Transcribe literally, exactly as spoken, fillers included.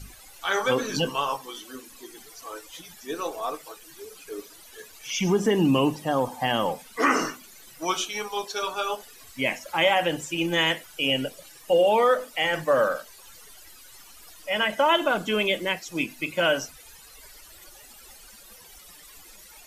I remember so, his mom was really big at the time. She did a lot of fucking game shows. She was in Motel Hell. Was she in Motel Hell? Yes, I haven't seen that in forever. And I thought about doing it next week because